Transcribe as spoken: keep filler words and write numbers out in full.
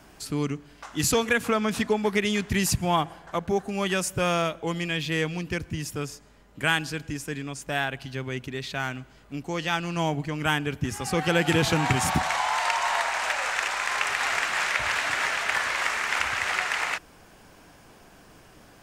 Tudo. E só que Flama ficou um bocadinho triste, porque há pouco nós já está homenageando muitos artistas, grandes artistas de nossa terra, que já vai aqui deixando. Um cojano novo, que é um grande artista, só que ele aqui deixando triste.